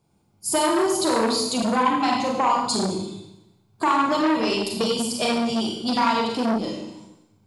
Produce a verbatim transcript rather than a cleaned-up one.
Service tours to Grand Metropolitan conglomerate based in the United Kingdom.